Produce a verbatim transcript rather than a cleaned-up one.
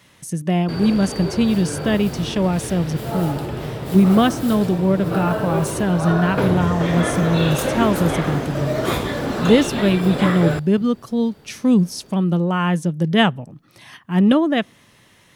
is that we must continue to study to show ourselves approved. We must know the Word of God for ourselves and not rely on what someone else tells us about the Word. This way we can know biblical truths from the lies of the devil. I know that